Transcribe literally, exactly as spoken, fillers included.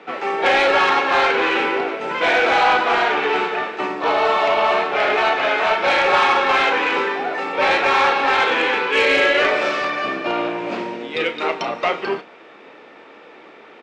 Jedna baba, druga.